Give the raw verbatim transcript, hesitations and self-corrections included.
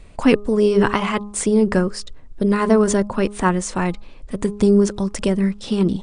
quite believe I had seen a ghost, but neither was I quite satisfied that the thing was altogether canny.